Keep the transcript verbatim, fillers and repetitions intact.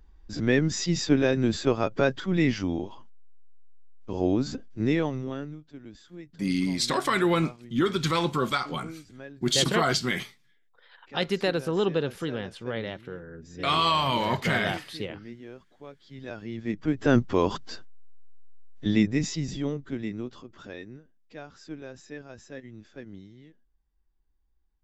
même si cela ne sera pas tous les jours. Rose, néanmoins, nous te le souhaitons. The Starfinder one, you're the developer of that one, which That's surprised right. me. I did that as a little bit of freelance right after. The, oh, okay. Left, yeah. Quoi qu'il arrive et peu importe les décisions que les nôtres prennent, car cela sert à ça une famille.